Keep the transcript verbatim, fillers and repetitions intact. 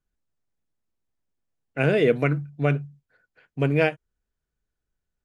เอ้ยมันมันมันง่าย